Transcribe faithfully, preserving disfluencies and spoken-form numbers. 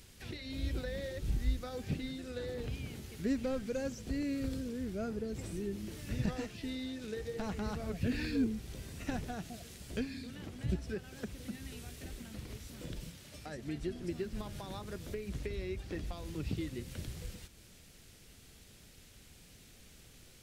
Chile, viva o Chile! Viva Brasil! Viva Brasil! Viva o Chile! Viva o Chile! Ai, me diz, me diz uma palavra bem feia aí que vocês falam no Chile.